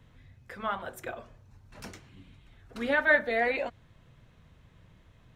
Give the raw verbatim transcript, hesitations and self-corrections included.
Come on, let's go. We have our very own